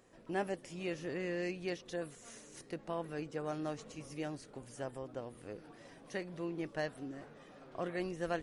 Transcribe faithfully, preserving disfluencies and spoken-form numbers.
Nawet jeszcze w typowej działalności związków zawodowych człowiek był niepewny. Organizowali